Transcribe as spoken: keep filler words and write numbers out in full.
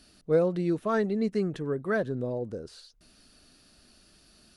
Well, do you find anything to regret in all this?